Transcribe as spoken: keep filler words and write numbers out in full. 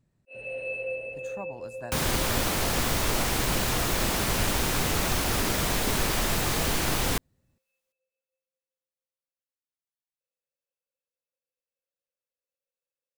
The trouble is that...